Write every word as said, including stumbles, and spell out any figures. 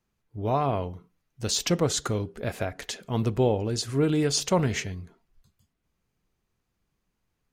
Wow, the stroboscope effect on the ball is really astonishing.